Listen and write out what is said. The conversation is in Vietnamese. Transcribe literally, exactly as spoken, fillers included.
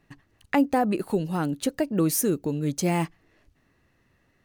Anh ta bị khủng hoảng trước cách đối xử của người cha.